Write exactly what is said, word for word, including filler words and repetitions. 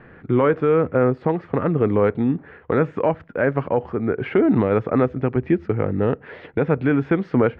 Leute äh, Songs von anderen Leuten und das ist oft einfach auch schön mal, das anders interpretiert zu hören, ne? Das hat Little Sims zum Beispiel